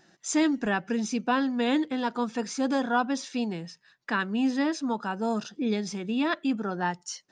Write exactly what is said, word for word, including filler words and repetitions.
S'empra principalment en la confecció de robes fines: camises, mocadors, llenceria i brodats.